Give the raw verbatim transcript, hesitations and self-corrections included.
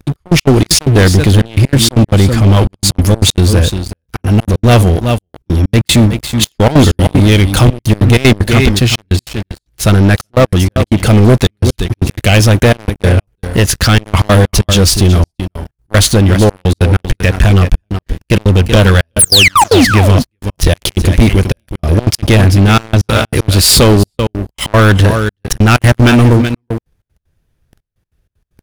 crucial what he said there, because when you hear somebody come up with some verses that on another level, it makes you makes you stronger. You gotta come with your game. Your competition is it's on the next level. You gotta keep coming with it. Guys like that, like that, it's kind of hard to just you know rest on your laurels and not pick that pen up, get a little bit better at it, or just give up. I can't compete with that. Uh, once again, Nas, uh, it was just so so hard to not have him at number one.